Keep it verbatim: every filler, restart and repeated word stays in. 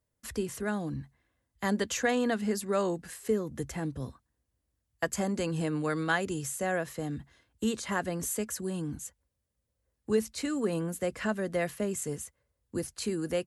lofty throne, and the train of his robe filled the temple. Attending him were mighty seraphim, each having six wings. With two wings they covered their faces, with two they